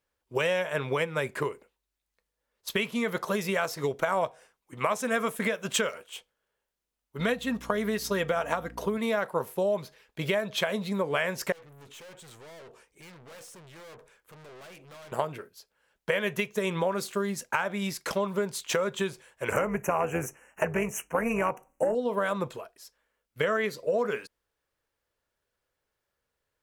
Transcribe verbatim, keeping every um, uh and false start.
where and when they could. Speaking of ecclesiastical power, we mustn't ever forget the church. We mentioned previously about how the Cluniac reforms began changing the landscape of the church's role in Western Europe from the late nine hundreds. Benedictine monasteries, abbeys, convents, churches, and hermitages had been springing up all around the place. Various orders